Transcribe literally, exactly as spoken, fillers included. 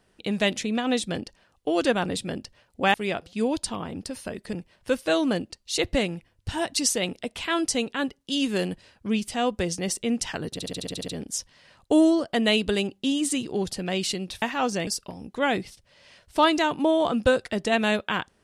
inventory management, order management, where free up your time to focus on fulfillment, shipping, purchasing, accounting, and even retail business intelligence, all enabling easy automation to warehousing on growth. Find out more and book a demo at